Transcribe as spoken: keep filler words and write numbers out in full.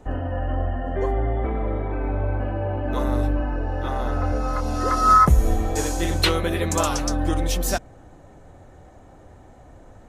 Hedeflerim dövmelerim var. Görünüşüm sen